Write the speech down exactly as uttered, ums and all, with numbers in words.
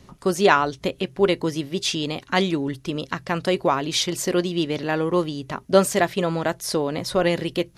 così alte eppure così vicine agli ultimi accanto ai quali scelsero di vivere la loro vita don Serafino Morazzone, suor Enrichetta